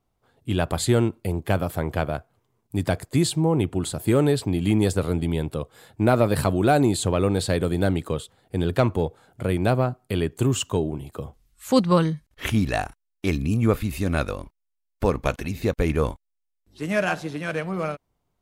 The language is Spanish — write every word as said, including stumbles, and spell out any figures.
y la pasión en cada zancada. Ni tactismo, ni pulsaciones, ni líneas de rendimiento. Nada de jabulanis o balones aerodinámicos. En el campo reinaba el etrusco único. Fútbol. Gila, el niño aficionado. Por Patricia Peiró. Señoras y señores, muy buenas